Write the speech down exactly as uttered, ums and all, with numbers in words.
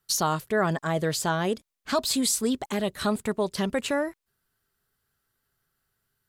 Softer on either side, helps you sleep at a comfortable temperature.